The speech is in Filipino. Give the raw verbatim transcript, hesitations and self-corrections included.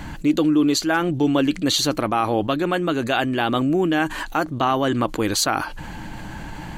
Nitong Lunes lang, bumalik na siya sa trabaho bagaman magagaan lamang muna at bawal mapuwersa.